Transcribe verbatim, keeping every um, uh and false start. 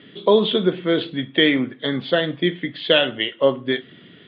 also the first detailed and scientific survey of the